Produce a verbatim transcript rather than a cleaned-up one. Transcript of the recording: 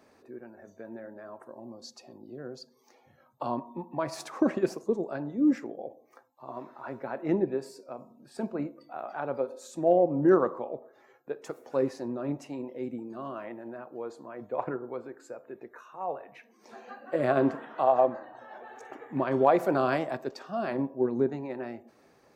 student. I have been there now for almost ten years. Um, my story is a little unusual. Um, I got into this uh, simply uh, out of a small miracle that took place in nineteen eighty-nine, and that was my daughter was accepted to college. And um, my wife and I, at the time, were living in a